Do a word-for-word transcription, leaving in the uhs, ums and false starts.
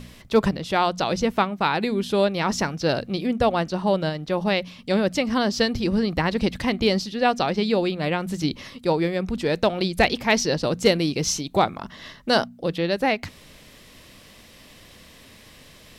就可能需要找一些方法，例如说你要想着你运动完之后呢，你就会拥有健康的身体，或者你等下就可以去看电视，就是要找一些诱因来让自己有源源不绝的动力，在一开始的时候建立一个习惯嘛。那我觉得在